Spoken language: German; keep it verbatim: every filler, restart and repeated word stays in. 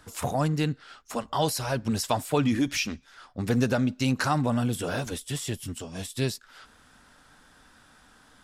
Freundin von außerhalb und es waren voll die Hübschen. Und wenn der dann mit denen kam, waren alle so, hä, was ist das jetzt und so, was ist das?